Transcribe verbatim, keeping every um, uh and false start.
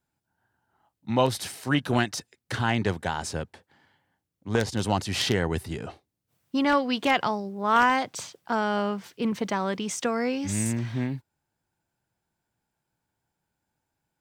most frequent kind of gossip listeners want to share with you? You know, we get a lot of infidelity stories. Mm-hmm.